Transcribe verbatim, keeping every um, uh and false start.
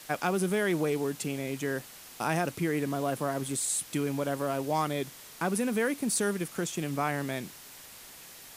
I, I was a very wayward teenager. I had a period in my life where I was just doing whatever I wanted. I was in a very conservative Christian environment.